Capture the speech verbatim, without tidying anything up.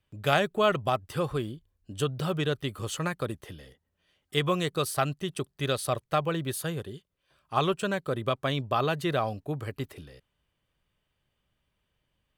ଗାଏକୱାଡ଼ ବାଧ୍ୟ ହୋଇ ଯୁଦ୍ଧବିରତି ଘୋଷଣା କରିଥିଲେ ଏବଂ ଏକ ଶାନ୍ତି ଚୁକ୍ତିର ସର୍ତ୍ତାବଳୀ ବିଷୟରେ ଆଲୋଚନା କରିବା ପାଇଁ ବାଲାଜୀ ରାଓଙ୍କୁ ଭେଟିଥିଲେ ।